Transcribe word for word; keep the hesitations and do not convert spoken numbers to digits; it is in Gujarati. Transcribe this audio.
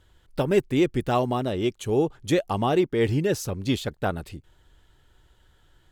તમે તે પિતાઓમાંના એક છો જે અમારી પેઢીને સમજી શકતા નથી.